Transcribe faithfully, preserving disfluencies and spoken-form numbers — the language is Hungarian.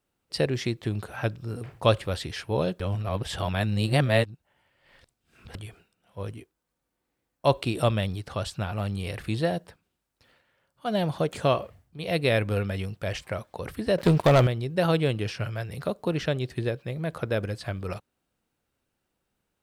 Szerűsítünk, hát katyvasz is volt, ha mennék, mert hogy, hogy aki amennyit használ, annyiért fizet, hanem hogyha mi Egerből megyünk Pestre, akkor fizetünk valamennyit, de ha Gyöngyösről mennénk, akkor is annyit fizetnénk, meg ha Debrecenből,